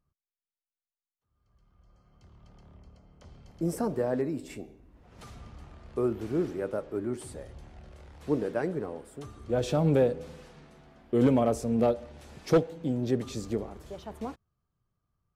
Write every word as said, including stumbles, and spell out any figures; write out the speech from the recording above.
İnsan değerleri için öldürür ya da ölürse bu neden günah olsun? Yaşam ve ölüm arasında çok ince bir çizgi vardır. Yaşatmak